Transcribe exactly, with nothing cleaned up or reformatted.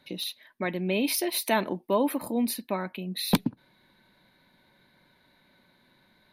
maar de meeste staan op bovengrondse parkings.